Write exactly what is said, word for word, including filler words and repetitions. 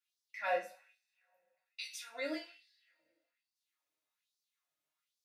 because it's really